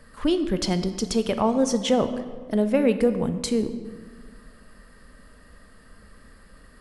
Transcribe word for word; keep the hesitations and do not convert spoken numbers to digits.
Queen pretended to take it all as a joke, and a very good one, too.